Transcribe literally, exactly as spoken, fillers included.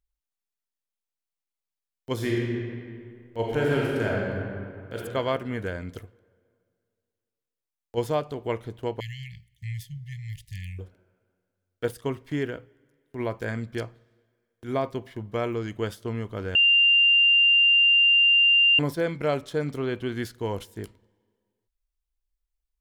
Così ho preso il tempo per scavarmi dentro. Ho usato qualche tua parola come sabbia e martello per scolpire sulla tempia il lato più bello di questo mio cadere. Sono sempre al centro dei tuoi discorsi.